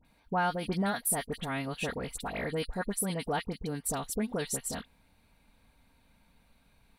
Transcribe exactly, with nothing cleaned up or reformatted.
While they did not set the Triangle Shirtwaist fire, they purposely neglected to install sprinkler systems.